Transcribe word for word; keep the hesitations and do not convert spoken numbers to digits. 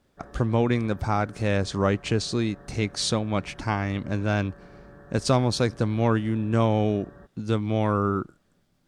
promoting the podcast righteously takes so much time, and then it's almost like the more you know, the more